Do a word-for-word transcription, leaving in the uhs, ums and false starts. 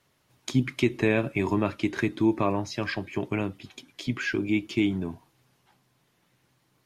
Kip Keter est remarqué très tôt par l'ancien champion olympique Kipchoge Keino.